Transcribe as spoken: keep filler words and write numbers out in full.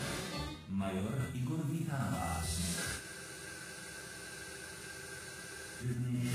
Major Igor, vítá vás.